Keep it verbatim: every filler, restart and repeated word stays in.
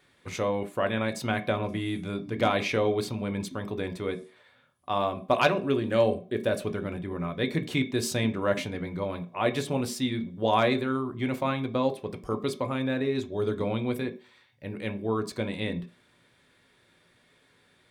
show. Friday Night SmackDown will be the, the guy show with some women sprinkled into it. Um, but I don't really know if that's what they're going to do or not. They could keep this same direction they've been going. I just want to see why they're unifying the belts, what the purpose behind that is, where they're going with it, and, and where it's going to end.